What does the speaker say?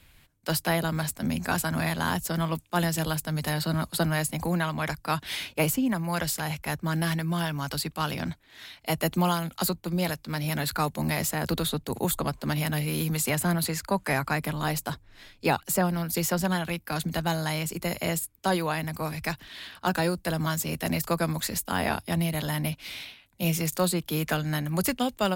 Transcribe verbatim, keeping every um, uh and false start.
tuosta elämästä, minkä on saanut elää. Että se on ollut paljon sellaista, mitä ei ole osannut edes niinku unelmoidakaan. Ja ei siinä muodossa ehkä, että mä oon nähnyt maailmaa tosi paljon. Että et me ollaan asuttu mielettömän hienoissa kaupungeissa ja tutustuttu uskomattoman hienoihin ihmisiä. Saanut siis kokea kaikenlaista. Ja se on, on, siis se on sellainen rikkaus, mitä välillä ei itse edes tajua ennen kuin ehkä alkaa juttelemaan siitä, niistä kokemuksista ja, ja niin edelleen. Niin, niin siis tosi kiitollinen. Mutta sitten loppujen